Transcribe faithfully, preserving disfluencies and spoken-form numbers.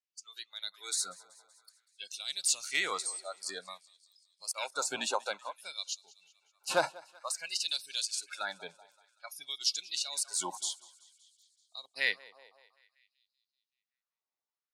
Nur wegen meiner Größe. Der kleine Zachäus, sagen sie immer. Pass auf, dass wir nicht auf deinen Kopf herabspucken. Tja, was kann ich denn dafür, dass ich so klein bin? Ich hab's mir wohl bestimmt nicht ausgesucht. Aber hey,